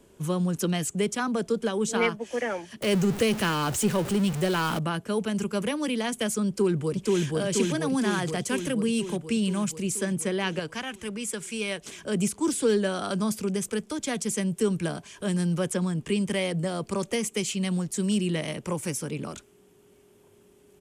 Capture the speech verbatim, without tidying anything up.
Vă mulțumesc. Deci am bătut la ușa Eduteca Psihoclinic de la Bacău, pentru că vremurile astea sunt tulburi. tulburi, tulburi și până una tulburi, alta, ce ar trebui tulburi, copiii noștri să înțeleagă? Care ar trebui să fie discursul nostru despre tot ceea ce se întâmplă în învățământ, printre proteste și nemulțumirile profesorilor?